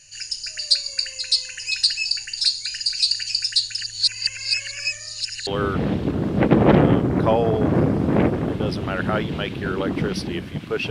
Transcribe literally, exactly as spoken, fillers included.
Or um, coal, it doesn't matter how you make your electricity, if you push